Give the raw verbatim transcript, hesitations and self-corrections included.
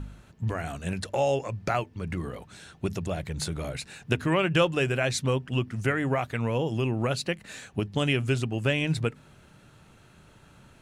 brown, and it's all about Maduro with the blackened cigars. The Corona Doble that I smoked looked very rock and roll, a little rustic, with plenty of visible veins, but